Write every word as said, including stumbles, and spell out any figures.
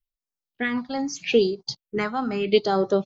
Franklin Street never made it out of